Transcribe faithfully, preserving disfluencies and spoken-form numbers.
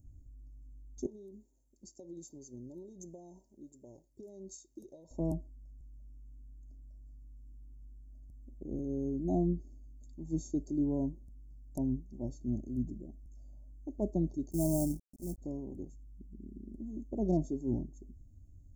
Czyli ustawiliśmy zmienną liczbę, liczbę pięć i echo yy, nam wyświetliło tą właśnie liczbę. A potem kliknąłem, no to program się wyłączył.